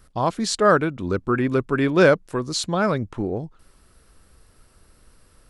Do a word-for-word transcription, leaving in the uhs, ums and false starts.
Off he started, lipperty-lipperty-lip, for the Smiling Pool.